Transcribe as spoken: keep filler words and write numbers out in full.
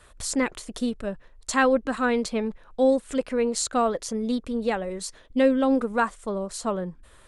snapped the keeper, towered behind him, all flickering scarlets and leaping yellows, no longer wrathful or sullen.